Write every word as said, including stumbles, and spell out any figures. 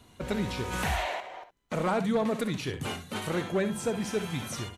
Amatrice. Radio Amatrice. Frequenza di servizio.